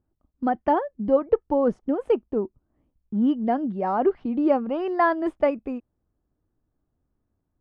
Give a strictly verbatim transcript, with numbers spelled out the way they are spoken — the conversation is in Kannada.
ಮತ್ತ ದೊಡ್ಡ್ ಪೋಸ್ಟ್‌ನೂ ಸಿಕ್ತು. ಈಗ್ ನಂಗ್ ಯಾರೂ ಹಿಡಿಯವ್ರೇ ಇಲ್ಲ ಅನ್ನಸ್ತೈತಿ.